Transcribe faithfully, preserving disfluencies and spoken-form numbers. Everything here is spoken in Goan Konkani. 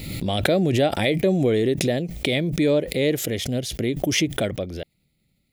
म्हाका म्हज्या आयटम वळेरेंतल्यान कैम्प्योर एयर फ्रेशनर स्प्रे कुशीक काडपाक जाय.